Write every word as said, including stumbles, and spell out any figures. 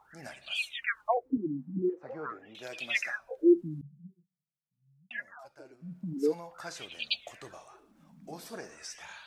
になります。先ほど言いただきました語るその箇所での言葉は恐れでした。